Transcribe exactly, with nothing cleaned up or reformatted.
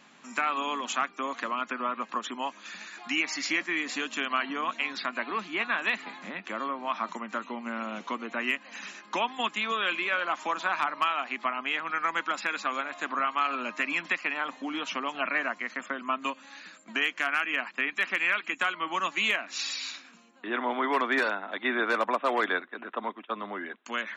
los actos que van a tener los próximos diecisiete y dieciocho de mayo en Santa Cruz y en Adeje, ¿eh? que ahora lo vamos a comentar con, uh, con detalle, con motivo del Día de las Fuerzas Armadas. Y para mí es un enorme placer saludar en este programa al Teniente General Julio Solón Herrera, que es jefe del mando de Canarias. Teniente General, ¿qué tal? Muy buenos días. Guillermo, muy buenos días, aquí desde la Plaza Boiler, que te estamos escuchando muy bien. Pues